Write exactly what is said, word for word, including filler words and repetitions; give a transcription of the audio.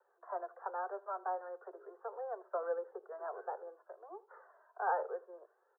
kind of come out as non-binary pretty recently, and still really figuring out what that means for me. Uh, it was